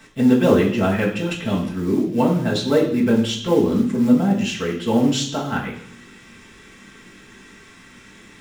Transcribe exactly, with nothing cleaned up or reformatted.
In the village I have just come through, one has lately been stolen from the magistrate's own sty.